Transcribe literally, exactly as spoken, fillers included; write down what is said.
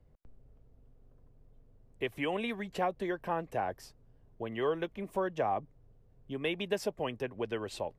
If you only reach out to your contacts when you're looking for a job, you may be disappointed with the result.